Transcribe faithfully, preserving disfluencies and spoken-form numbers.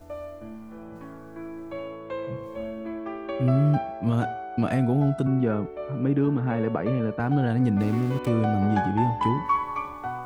Ừ, mà mà em cũng không tin giờ mấy đứa mà hai lẻ bảy hay là tám nó ra nó nhìn em nó kêu em làm gì chị biết không chú?